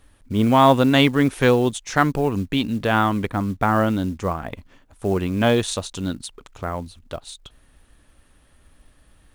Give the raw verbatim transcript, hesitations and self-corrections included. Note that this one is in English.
Meanwhile, the neighbouring fields, trampled and beaten down, become barren and dry, affording no sustenance but clouds of dust.